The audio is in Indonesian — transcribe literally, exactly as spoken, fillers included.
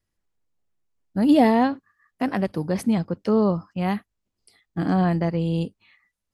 Oh iya, kan ada tugas nih aku tuh ya. Heeh, dari